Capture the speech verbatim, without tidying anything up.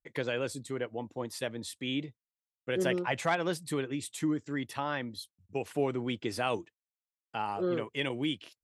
because I listened to it at one point seven speed, but it's mm-hmm. like I try to listen to it at least two or three times before the week is out. Uh, mm. You know, in a week